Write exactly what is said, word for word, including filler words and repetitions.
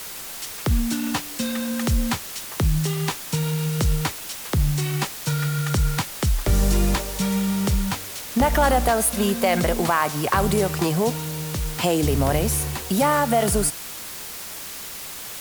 Nakladatelství Tembr uvádí audioknihu Hayley Morris Já versus